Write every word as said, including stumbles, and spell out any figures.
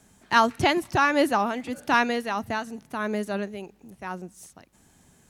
Our tenth timers, our hundredth timers, our thousandth timers, I don't think the thousandth, like,